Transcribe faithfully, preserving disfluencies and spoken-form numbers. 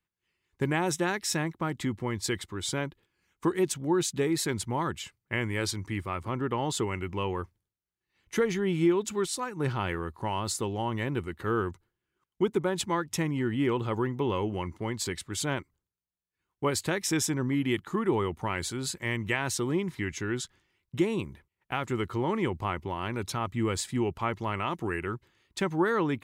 The Nasdaq sank by two point six percent for its worst day since March, and the S and P five hundred also ended lower. Treasury yields were slightly higher across the long end of the curve, with the benchmark ten-year yield hovering below one point six percent. West Texas Intermediate crude oil prices and gasoline futures gained after the Colonial Pipeline, a top U S fuel pipeline operator, temporarily